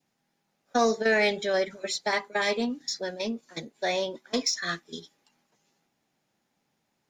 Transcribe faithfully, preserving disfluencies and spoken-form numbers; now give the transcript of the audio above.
Culver enjoyed horseback riding, swimming, and playing ice hockey.